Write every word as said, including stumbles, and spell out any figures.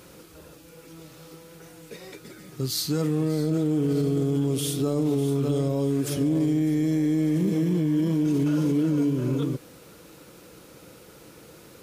السر المستودع فيه